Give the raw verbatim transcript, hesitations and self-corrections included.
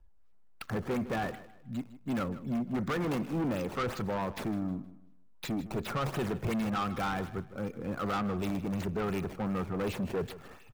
I think that, you, you know, you, you're bringing in Ime, first of all, to to, to trust his opinion on guys with, uh, around the league and his ability to form those relationships.